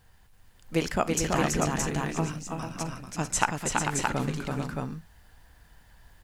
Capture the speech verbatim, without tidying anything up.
Velkommen, velkommen, velkommen til dig, og, og, og, og tak for tak, tak, fordi du vil komme.